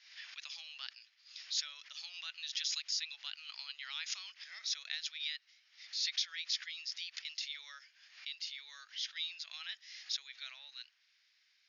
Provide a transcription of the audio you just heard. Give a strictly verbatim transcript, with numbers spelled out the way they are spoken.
with a home button. So the home button is just like the single button on your iPhone. Yeah. So as we get six or eight screens deep into your into your screens on it, so we've got all the